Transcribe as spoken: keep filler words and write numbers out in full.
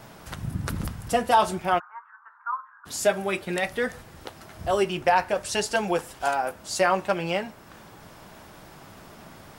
ten thousand pound seven-way connector, L E D backup system with uh, sound coming in.